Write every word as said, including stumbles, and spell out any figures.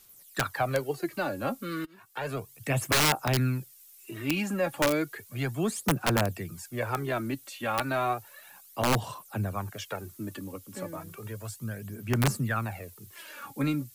da kam der große Knall, ne? Mhm. Also, das war ein Riesenerfolg. Wir wussten allerdings, wir haben ja mit Jana auch an der Wand gestanden mit dem Rücken zur mhm. Wand und wir wussten, wir müssen Jana helfen. Und in